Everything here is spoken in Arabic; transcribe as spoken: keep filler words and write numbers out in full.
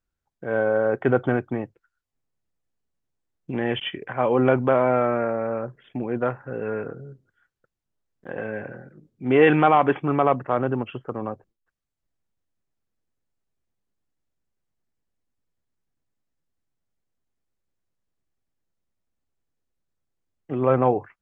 آه كده اتنين اتنين. ماشي، هقول لك بقى. اسمه ايه ده؟ آه آه ايه الملعب، اسم الملعب بتاع نادي مانشستر يونايتد؟ الله ينور.